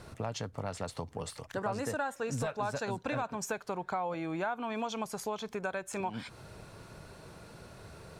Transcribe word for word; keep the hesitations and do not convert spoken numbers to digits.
Plaća je porasla sto posto. Dobro, ali nisu rasle isto za, plaće za, u privatnom sektoru kao i u javnom i možemo se složiti da recimo